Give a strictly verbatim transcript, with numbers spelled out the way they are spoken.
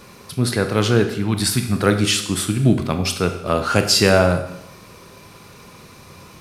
в смысле отражает его действительно трагическую судьбу, потому что хотя